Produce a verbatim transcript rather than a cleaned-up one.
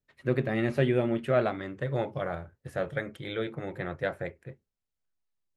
Siento que también eso ayuda mucho a la mente como para estar tranquilo y como que no te afecte.